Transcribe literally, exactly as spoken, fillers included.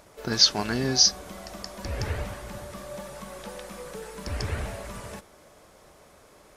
This one is.